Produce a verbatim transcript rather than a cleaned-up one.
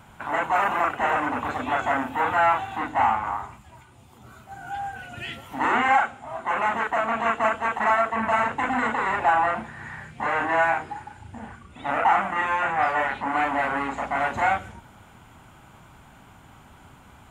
Lebaran berjalan untuk kesebelasan zona utama. Dia telah ditanggung target lawan kembali tim itu namun bolanya terambil oleh pemain dari Saparaja.